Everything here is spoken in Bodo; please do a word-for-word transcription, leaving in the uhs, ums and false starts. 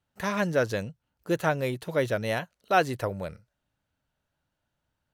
हेंथा हान्जाजों गोथाङै थगायजानाया लाजिथावमोन!